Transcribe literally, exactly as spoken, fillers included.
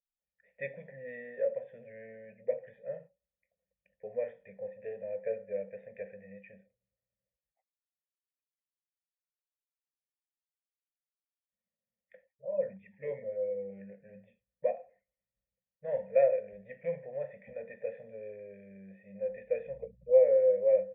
T'écoutes les... à partir du, du bac plus un, pour moi, j'étais considéré dans la case de la personne qui a fait des études. Non, le diplôme, euh, le, le di- bah, non, là, le diplôme pour moi, c'est qu'une attestation de, c'est une attestation comme quoi, euh, voilà.